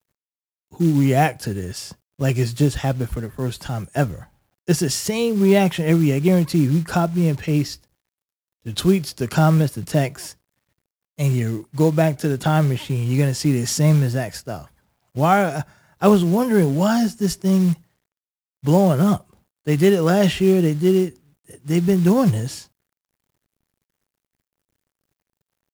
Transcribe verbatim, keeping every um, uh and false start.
who react to this like it's just happened for the first time ever. It's the same reaction every year. I guarantee you, you copy and paste the tweets, the comments, the texts, and you go back to the time machine, you're going to see the same exact stuff. Why? I was wondering, why is this thing blowing up? They did it last year. They did it. They've been doing this.